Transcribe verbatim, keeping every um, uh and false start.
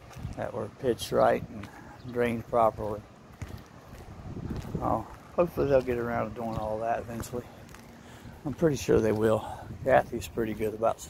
that were pitched right and drained properly. Oh, hopefully they'll get around to doing all that eventually. I'm pretty sure they will. Kathy's pretty good about